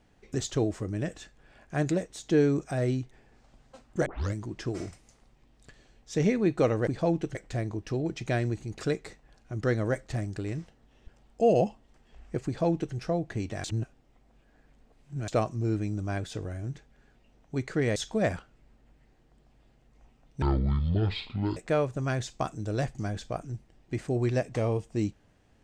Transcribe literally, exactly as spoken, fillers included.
this tool for a minute and let's do a rectangle tool. So here we've got a we hold the rectangle tool, which again we can click and bring a rectangle in, or if we hold the control key down and start moving the mouse around, we create a square. Now we must let go of the mouse button, the left mouse button, before we let go of the